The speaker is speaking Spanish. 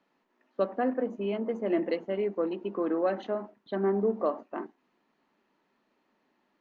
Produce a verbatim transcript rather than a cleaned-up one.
Su actual presidente es el empresario y político uruguayo Yamandú Costa.